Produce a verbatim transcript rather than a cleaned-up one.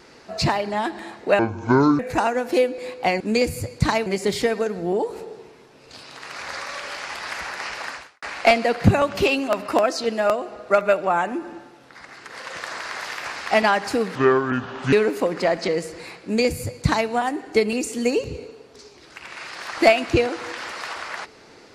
China, we're very proud of him, and Miss Taiwan, Mister Sherwood Wu. And the Pearl King, of course, you know, Robert Wan. And our two very beautiful judges, Miss Taiwan, Denise Lee. Thank you.